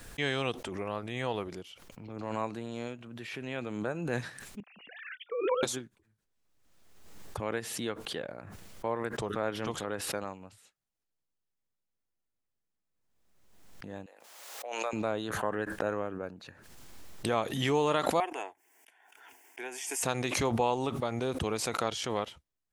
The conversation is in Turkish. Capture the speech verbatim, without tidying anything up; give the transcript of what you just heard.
Ronaldinho'yu unuttuk. Ronaldinho olabilir. Ronaldinho'yu düşünüyordum ben de. Torres yok ya. Forvet tercihim çok... Torres'ten almaz. Yani ondan daha iyi forvetler var bence. Ya iyi olarak var da biraz işte sendeki o bağlılık bende de Torres'e karşı var.